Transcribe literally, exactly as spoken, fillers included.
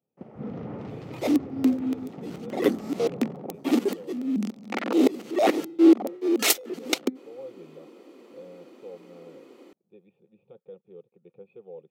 Vi snackar en period, det kanske var